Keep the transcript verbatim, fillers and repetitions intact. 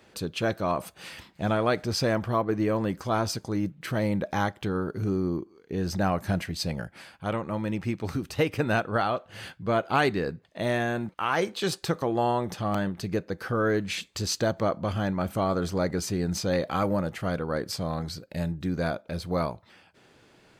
to Chekhov. And I like to say I'm probably the only classically trained actor who is now a country singer. I don't know many people who've taken that route, but I did. And I just took a long time to get the courage to step up behind my father's legacy and say, I want to try to write songs and do that as well.